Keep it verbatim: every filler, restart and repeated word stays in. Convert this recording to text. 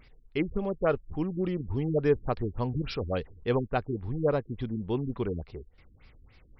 এই সময় তার ফুলগুরির ভূঁইয়াদের সাথে সংঘর্ষ হয় এবং তাকে ভূঁইয়ারা কিছুদিন বন্দী করে রাখে।